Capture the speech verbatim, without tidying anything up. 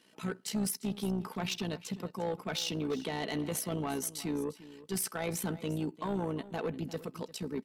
part two speaking question, a typical question you would get, and this one was to describe something you own that would be difficult to replace.